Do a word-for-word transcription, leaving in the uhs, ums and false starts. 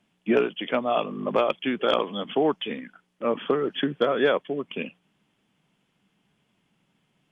get it to come out in about two thousand fourteen. Uh, for two thousand, yeah, fourteen.